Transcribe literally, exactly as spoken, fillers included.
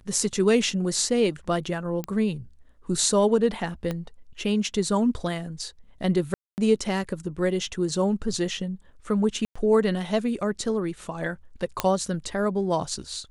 The situation was saved by General Greene, who saw what had happened, changed his own plans, and diverted the attack of the British to his own position, from which he poured in a heavy artillery fire that caused them terrible losses.